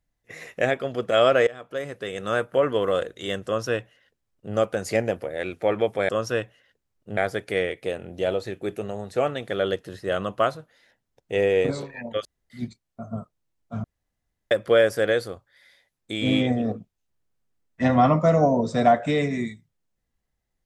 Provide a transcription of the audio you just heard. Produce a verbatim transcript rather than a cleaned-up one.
Esa computadora y esa Play se te llenó de polvo, brother. Y entonces no te encienden, pues el polvo, pues entonces hace que, que ya los circuitos no funcionen, que la electricidad no pasa. Es- Pero, entonces ajá, ajá. eh, puede ser eso. Y Eh, hermano, pero ¿será que